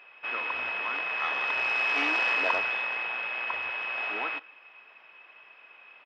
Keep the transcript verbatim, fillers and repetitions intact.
Two minutes. One.